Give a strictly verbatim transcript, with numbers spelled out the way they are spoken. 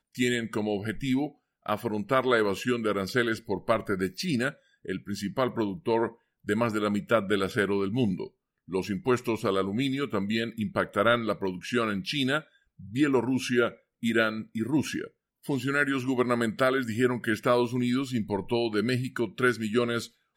tienen como objetivo afrontar la evasión de aranceles por parte de China, el principal productor de más de la mitad del acero del mundo. Los impuestos al aluminio también impactarán la producción en China, Bielorrusia, Irán y Rusia. Funcionarios gubernamentales dijeron que Estados Unidos importó de México tres millones